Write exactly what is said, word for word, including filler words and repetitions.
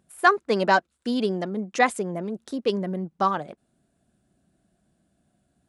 Something about feeding them and dressing them and keeping them in bonnet.